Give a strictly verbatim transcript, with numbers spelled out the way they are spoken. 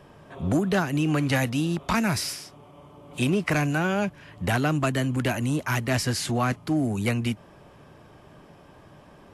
budak ni menjadi panas. Ini kerana dalam badan budak ni ada sesuatu yang di